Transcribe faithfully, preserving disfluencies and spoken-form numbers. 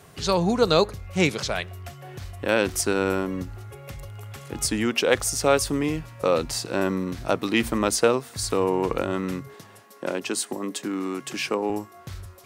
zal hoe dan ook hevig zijn. Yeah, it's um, it's a huge exercise for me, but um, I believe in myself, so um, yeah, I just want to to show